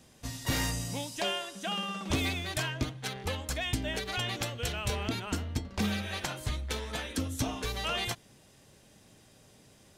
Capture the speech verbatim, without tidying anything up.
Muchacho, mira lo que te traigo de La Habana. Mueve la cintura y los ojos. Ay.